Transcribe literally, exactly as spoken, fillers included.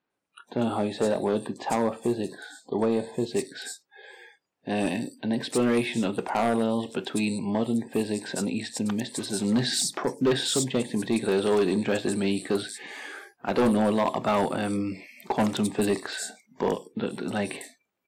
don't know how you say that word, the Tower of Physics, the Way of Physics, uh, an exploration of the parallels between modern physics and Eastern mysticism. This this subject in particular has always interested me because I don't know a lot about um, quantum physics, but the, the, like